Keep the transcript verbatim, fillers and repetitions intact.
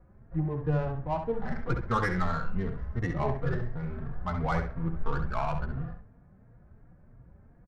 You moved to Boston? I actually started in our New York City office, and my wife moved for a job, and